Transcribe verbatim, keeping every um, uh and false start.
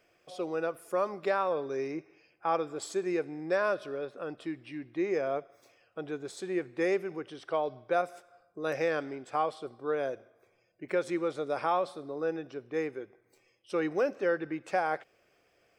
also went up from Galilee out of the city of Nazareth unto Judea, unto the city of David, which is called Bethlehem, means house of bread, because he was of the house and the lineage of David. So he went there to be taxed.